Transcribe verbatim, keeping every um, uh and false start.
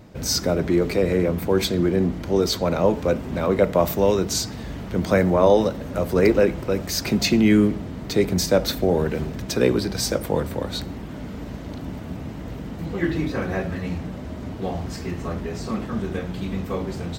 It's got to be okay. Hey, unfortunately, we didn't pull this one out, but now we got Buffalo that's been playing well of late. Like, like continue taking steps forward, and today was a step forward for us. Your teams haven't had many long skids like this, so in terms of them keeping focused and